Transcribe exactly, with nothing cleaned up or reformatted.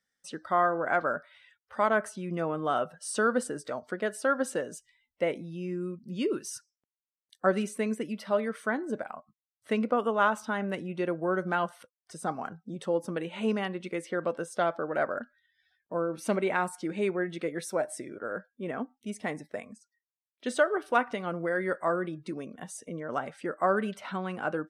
your car, wherever. Products you know and love. Services, don't forget services that you use. Are these things that you tell your friends about? Think about the last time that you did a word of mouth to someone. You told somebody, hey man, did you guys hear about this stuff or whatever? Or somebody asked you, hey, where did you get your sweatsuit? Or, you know, these kinds of things. Just start reflecting on where you're already doing this in your life. You're already telling other